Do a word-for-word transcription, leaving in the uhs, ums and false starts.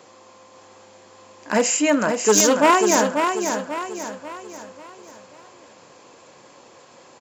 Афина, Афина, ты живая? Ты живая?